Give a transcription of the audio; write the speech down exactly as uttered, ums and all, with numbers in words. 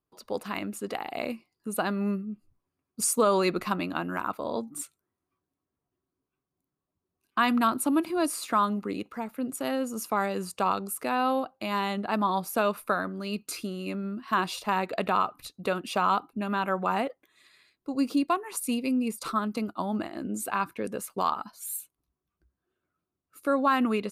multiple times a day because I'm slowly becoming unraveled. I'm not someone who has strong breed preferences as far as dogs go, and I'm also firmly team hashtag adopt, don't shop, no matter what. But we keep on receiving these taunting omens after this loss. For one, we